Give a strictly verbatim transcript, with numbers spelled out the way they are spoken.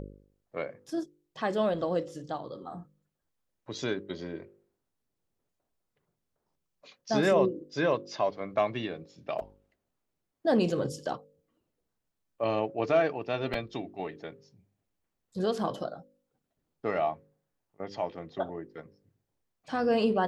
对，是台中人都会知道的吗？不是，不是，只有只有草屯当地人知道。那你怎么知道？呃，我在我在这边住过一阵子。你说草屯啊？对啊，我在草屯住过一阵子。它跟一般